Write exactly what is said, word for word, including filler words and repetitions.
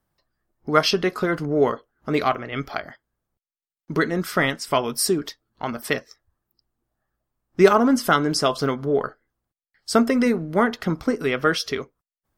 Russia declared war on the Ottoman Empire. Britain and France followed suit on the fifth. The Ottomans found themselves in a war, something they weren't completely averse to.